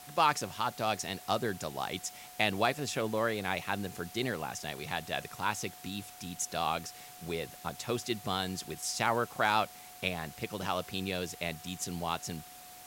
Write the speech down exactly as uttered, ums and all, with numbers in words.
a box of hot dogs and other delights. And wife of the show, Lori, and I had them for dinner last night. We had uh, the classic beef Dietz dogs with uh, toasted buns with sauerkraut and pickled jalapenos and Dietz and Watson